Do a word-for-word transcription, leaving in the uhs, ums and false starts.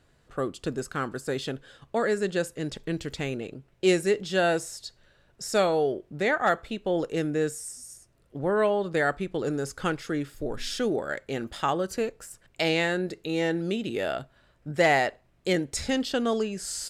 approach to this conversation, or is it just ent- entertaining? Is it just, so there are people in this world, there are people in this country for sure, in politics and in media, that intentionally